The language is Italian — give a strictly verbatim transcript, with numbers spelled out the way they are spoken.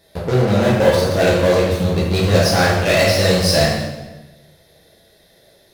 Uno non è posto tra le cose che sono obiettivi da sempre essere in sé.